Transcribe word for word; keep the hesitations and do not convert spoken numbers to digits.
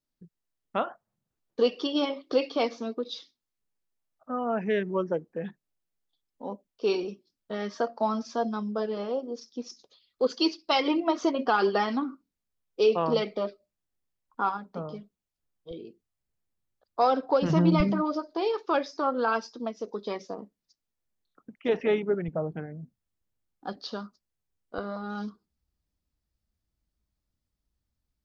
हाँ। ट्रिक ही है, ट्रिक है इसमें कुछ? हाँ है, बोल सकते हैं। ओके। ऐसा कौन सा नंबर है जिसकी उसकी स्पेलिंग में से निकालना है ना, एक हाँ लेटर? हाँ ठीक हाँ। है। एक- और कोई सा भी लेटर हम्म, हो सकता है या फर्स्ट और लास्ट में से कुछ ऐसा है? कैसे यहीं पे भी निकाला करेंगे। अच्छा। अ,